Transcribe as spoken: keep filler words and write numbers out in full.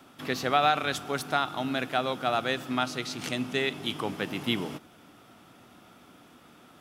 que se va a dar respuesta a un mercado cada vez más exigente y competitivo.